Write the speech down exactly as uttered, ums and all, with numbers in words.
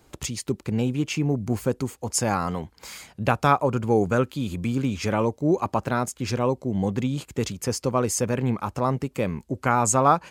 přístup k největšímu bufetu v oceánu. Data od dvou velkých bílých žraloků a patnácti žraloků modrých, kteří cestovali severním Atlantikem, ukázala,